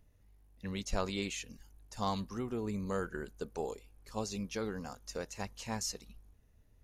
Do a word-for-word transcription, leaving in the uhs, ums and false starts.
In retaliation, Tom brutally murdered the boy, causing Juggernaut to attack Cassidy.